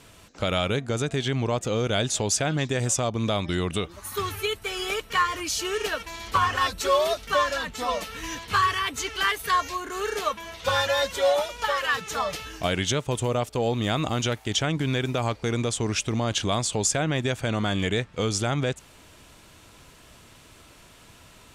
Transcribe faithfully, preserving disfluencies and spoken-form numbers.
Kararı gazeteci Murat Ağırel sosyal medya hesabından duyurdu. Sosyeteye karışırım. Para çok, para çok. Paracıklar savururum. Para çok, para çok. Ayrıca fotoğrafta olmayan ancak geçen günlerinde haklarında soruşturma açılan sosyal medya fenomenleri Özlem ve